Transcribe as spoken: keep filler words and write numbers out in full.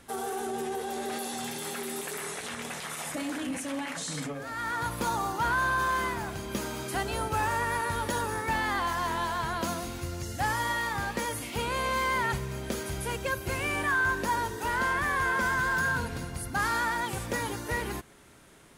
Thank you so much. For a while, turn your world around. Love is here to take your feet off the ground. Smile, you're pretty, pretty.